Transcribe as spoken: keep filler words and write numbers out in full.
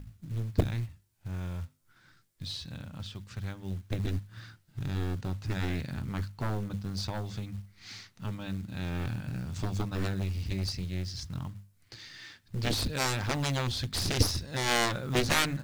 noemt hij. Uh, dus uh, als je ook voor hem wil bidden, uh, dat hij uh, mag komen met een zalving. Amen. Uh, van, van de Heilige Geest in Jezus' naam. Dus uh, handelingen succes. Uh, we zijn